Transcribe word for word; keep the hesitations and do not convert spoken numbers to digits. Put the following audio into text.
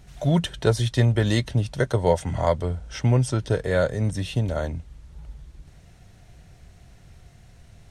Gut, dass ich den Beleg nicht weggeworfen habe, schmunzelte er in sich hinein.